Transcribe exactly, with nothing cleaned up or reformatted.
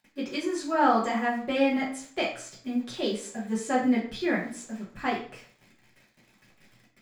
It is as well to have bayonets fixed in case of the sudden appearance of a pike.